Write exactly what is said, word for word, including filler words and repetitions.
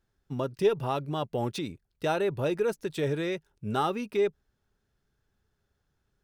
મધ્ય ભાગમાં પહોંચી, ત્યારે ભયગ્રસ્ત ચહેરે, નાવિકે